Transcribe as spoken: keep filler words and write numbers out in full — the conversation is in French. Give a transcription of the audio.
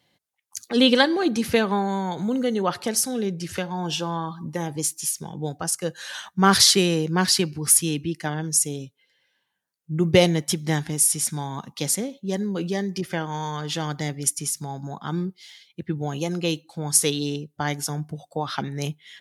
léegi lan mooy différent mun nga ñu wax quels sont les différents genres d'investissement bon parce que marché marché boursier bi quand même c'est du benn type d'investissement kese yan yan différents genres d'investissement moo am et puis bon yan ngay conseiller par exemple pour koo xam ne